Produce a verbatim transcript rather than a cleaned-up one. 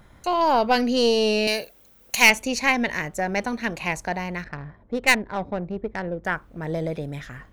ก็บางทีแคสที่ใช่มันอาจจะไม่ต้องทำแคสก็ได้นะคะพี่กันเอาคนที่พี่กันรู้จักมาเล่นเลยดีไหมคะ